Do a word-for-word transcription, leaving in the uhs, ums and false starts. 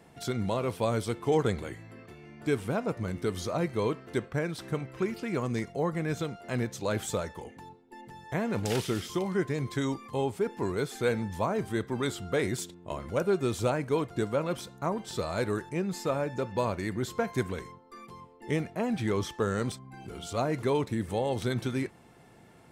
and modifies accordingly. Development of zygote depends completely on the organism and its life cycle. Animals are sorted into oviparous and viviparous based on whether the zygote develops outside or inside the body, respectively. In angiosperms, the zygote evolves into the